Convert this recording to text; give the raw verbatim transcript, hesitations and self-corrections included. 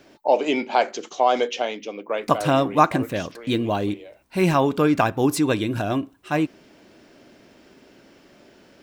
Doctor Wackenfeld 認為氣候對大堡礁嘅影響係